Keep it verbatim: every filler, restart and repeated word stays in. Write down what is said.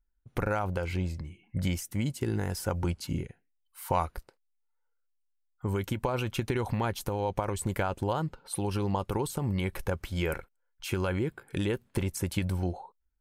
Правда жизни, действительное событие, факт. В экипаже четырехмачтового парусника «Атлант» служил матросом некто Пьер, человек лет тридцати двух.